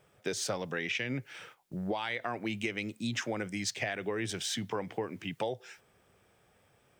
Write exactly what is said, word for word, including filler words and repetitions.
this celebration. Why aren't we giving each one of these categories of super important people